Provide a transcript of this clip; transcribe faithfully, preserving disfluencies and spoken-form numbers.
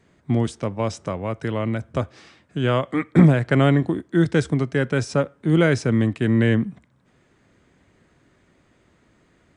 muista vastaavaa tilannetta. Ja ehkä noin niin kuin yhteiskuntatieteessä yleisemminkin, niin